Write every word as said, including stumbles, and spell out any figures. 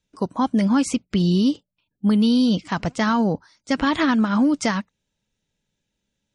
ครบรอบหนึ่งร้อยสิบปีมื้อนี้ข้าพเจ้าจะพาทานมาฮู้จัก